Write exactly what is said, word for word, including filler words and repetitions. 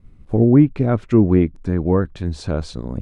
For week after week they worked incessantly.